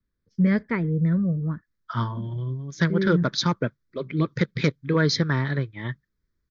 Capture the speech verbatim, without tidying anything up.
เนื้อไก่หรือเนื้อหมูอ่ะอ๋อแสดงว่าเธอแบบคือชอบแบบรสรสเผ็ดเผ็ดด้วยใช่ไหมอะไรอย่างเงี้ย